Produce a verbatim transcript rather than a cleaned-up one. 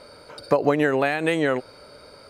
But when you're landing, you're